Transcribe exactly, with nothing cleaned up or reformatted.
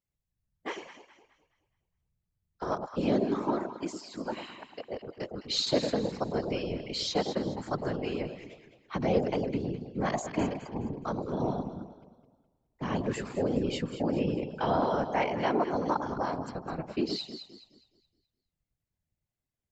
اه يا نهار اسود. الشرفة المفضلية، الشرفة المفضلية. حبايب قلبي ما أذكركم الله. تعالوا شوفوني شوفوني. اه تعالي لما طلقها بقى ما تعرفيش.